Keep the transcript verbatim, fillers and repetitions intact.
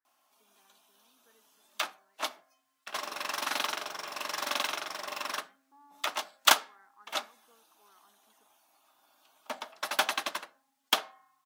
but it's just more like on a phone or on a notebook or on a piece of